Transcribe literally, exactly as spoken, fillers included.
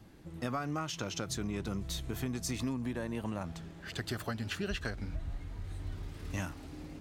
Er war in Marschta stationiert und befindet sich nun wieder in Ihrem Land. Steckt Ihr Freund in Schwierigkeiten? Ja.